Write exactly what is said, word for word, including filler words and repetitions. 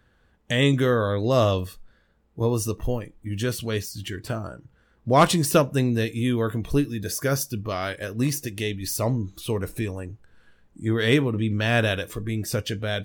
anger or love, what was the point? You just wasted your time. Watching something that you are completely disgusted by, at least it gave you some sort of feeling. You were able to be mad at it for being such a bad